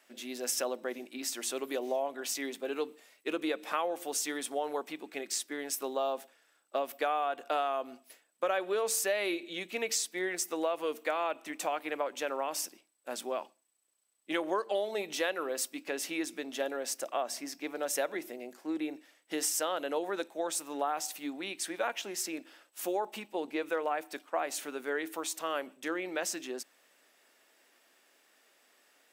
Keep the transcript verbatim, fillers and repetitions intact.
Jesus celebrating Easter. So it'll be a longer series, but it'll it'll be a powerful series, one where people can experience the love of God. Um, but I will say you can experience the love of God through talking about generosity as well. You know, we're only generous because he has been generous to us. He's given us everything, including his son. And over the course of the last few weeks, we've actually seen four people give their life to Christ for the very first time during messages.